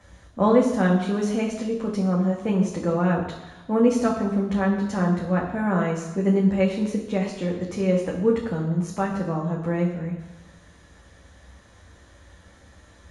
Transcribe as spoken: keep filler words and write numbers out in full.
All this time she was hastily putting on her things to go out, only stopping from time to time to wipe her eyes with an impatient gesture at the tears that would come in spite of all her bravery.